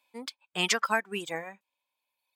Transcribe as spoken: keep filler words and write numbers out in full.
Angel Card Reader,